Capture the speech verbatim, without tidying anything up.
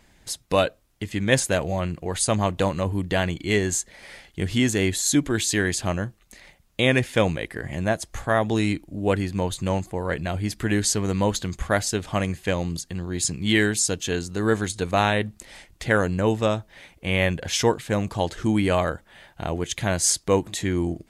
But if you missed that one or somehow don't know who Donnie is, you know, he is a super serious hunter and a filmmaker, and that's probably what he's most known for right now. He's produced some of the most impressive hunting films in recent years, such as The Rivers Divide, Terra Nova, and a short film called Who We Are, uh, which kind of spoke to